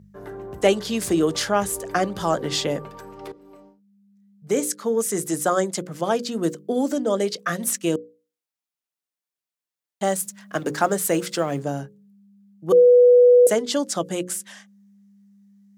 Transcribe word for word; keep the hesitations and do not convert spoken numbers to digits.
Thank you for your trust and partnership. This course is designed to provide you with all the knowledge and skills to test and become a safe driver. Essential topics